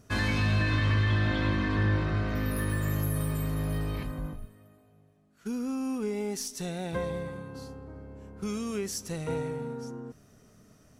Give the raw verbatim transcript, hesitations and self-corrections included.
Who is this? Who is this?